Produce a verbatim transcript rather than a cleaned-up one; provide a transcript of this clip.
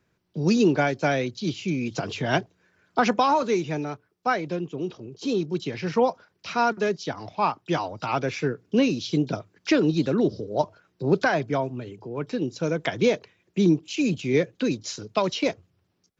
不应该再继续掌权。二十八号这一天呢，拜登总统进一步解释说，他的讲话表达的是内心的正义的怒火，不代表美国政策的改变，并拒绝对此道歉。